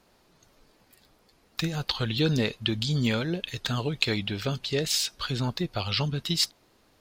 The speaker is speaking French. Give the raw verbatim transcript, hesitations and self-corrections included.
Théâtre lyonnais de Guignol est un recueil de vingt pièces présenté par Jean-Baptiste